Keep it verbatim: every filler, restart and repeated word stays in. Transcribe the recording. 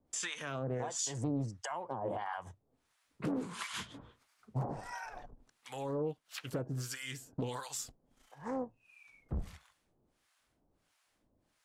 See how it is. What disease don't I have? Moral? Is that the disease? Morals?